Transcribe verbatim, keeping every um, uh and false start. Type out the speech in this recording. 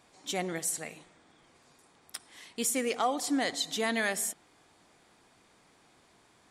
generously. You see, the ultimate generous